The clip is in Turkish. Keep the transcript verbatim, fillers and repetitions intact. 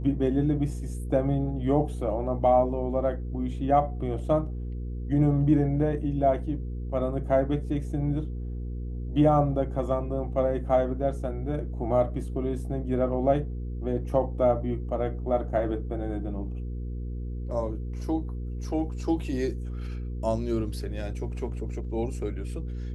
bir belirli bir sistemin yoksa, ona bağlı olarak bu işi yapmıyorsan günün birinde illaki paranı kaybedeceksindir. Bir anda kazandığın parayı kaybedersen de kumar psikolojisine girer olay ve çok daha büyük paralar kaybetmene neden olur. Abi çok çok çok iyi anlıyorum seni, yani çok çok çok çok doğru söylüyorsun.